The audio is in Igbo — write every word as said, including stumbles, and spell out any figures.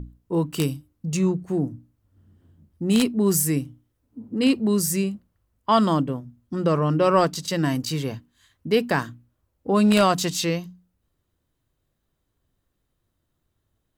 òkè dị ukwuu n'ikpụzi n'ikpụzi ọnọdụ ndọrọ ndọrọ ọchịchị Naịjirịa dịka onye ọchịchị